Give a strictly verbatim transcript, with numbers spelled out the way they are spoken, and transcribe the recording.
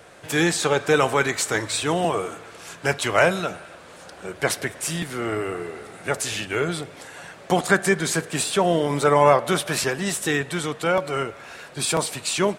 Serait-elle en voie d'extinction euh, naturelle, euh, perspective euh, vertigineuse? Pour traiter de cette question, nous allons avoir deux spécialistes et deux auteurs de, de science-fiction.